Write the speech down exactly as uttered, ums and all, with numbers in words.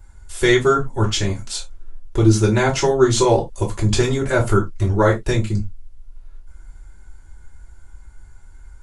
favor, or chance, but is the natural result of continued effort in right thinking.